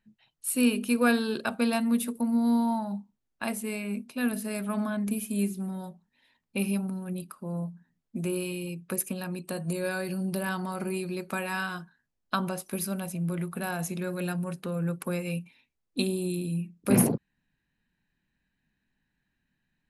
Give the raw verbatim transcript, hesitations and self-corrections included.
Sí, que igual apelan mucho como a ese, claro, ese romanticismo hegemónico de pues que en la mitad debe haber un drama horrible para ambas personas involucradas y luego el amor todo lo puede. Y pues